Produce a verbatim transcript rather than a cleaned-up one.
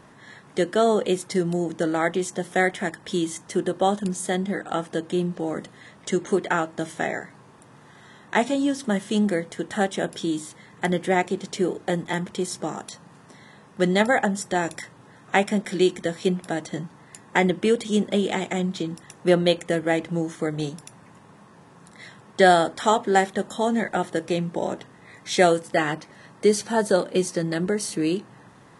The goal is to move the largest Fairtrack piece to the bottom center of the game board to put out the fair. I can use my finger to touch a piece and drag it to an empty spot. Whenever I'm stuck, I can click the hint button, and the built-in A I engine will make the right move for me. The top left corner of the game board shows that this puzzle is the number three,